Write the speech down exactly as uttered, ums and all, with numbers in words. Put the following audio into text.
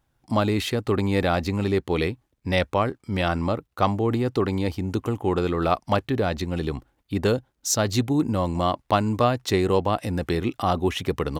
Malaysia തുടങ്ങിയ രാജ്യങ്ങളിലെപ്പോലെ Nepal, Myanmar, Cambodia തുടങ്ങിയ ഹിന്ദുക്കൾ കൂടുതലുള്ള മറ്റു രാജ്യങ്ങളിലും ഇത് സജിബു നോങ്മ പൻബ ചെയ്റോബ എന്ന പേരിൽ ആഘോഷിക്കപ്പെടുന്നു.